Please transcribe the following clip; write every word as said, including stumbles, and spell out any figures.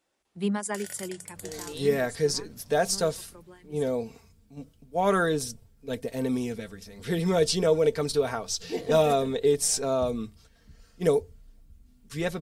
Yeah, because that stuff, you know, water is like the enemy of everything, pretty much, you know, when it comes to a house. Um, it's, um, you know, we have a